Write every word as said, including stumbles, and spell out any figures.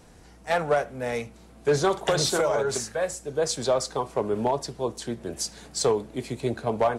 and Retin-A. There's no question about it. The best, the best results come from the multiple treatments. So if you can combine